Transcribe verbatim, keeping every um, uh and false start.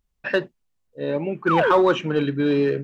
ممكن يحوش من اللي بي